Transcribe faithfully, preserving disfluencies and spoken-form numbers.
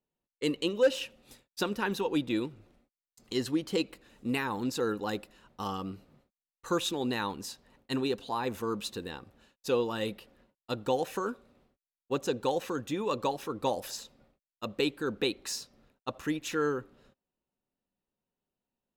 In English, sometimes what we do is we take nouns or like um, personal nouns and we apply verbs to them. So like a golfer, what's a golfer do? A golfer golfs. A baker bakes. A preacher